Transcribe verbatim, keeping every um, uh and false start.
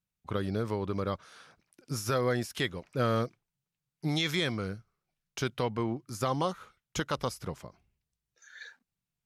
Ukrainy, Wołodymyra Zełenskiego. Nie wiemy, czy to był zamach, czy katastrofa.